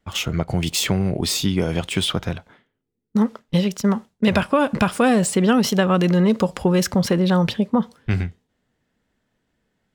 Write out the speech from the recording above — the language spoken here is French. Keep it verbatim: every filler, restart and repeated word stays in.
marche ma conviction, aussi euh, vertueuse soit-elle. Non, effectivement. Mais ouais. parfois, parfois, c'est bien aussi d'avoir des données pour prouver ce qu'on sait déjà empiriquement. Mmh.